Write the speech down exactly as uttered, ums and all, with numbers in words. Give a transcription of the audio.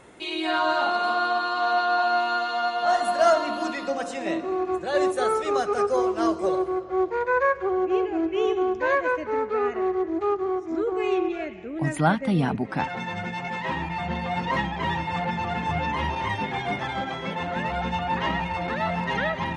Aj, zdrav mi budi, domaćine. Zdravica svima tako naokolo. Vino piju dvadeset drugara. Sluga im je Dunav. Od Zlata jabuka.